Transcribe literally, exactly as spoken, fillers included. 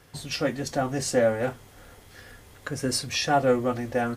Concentrate just down this area because there's some shadow running down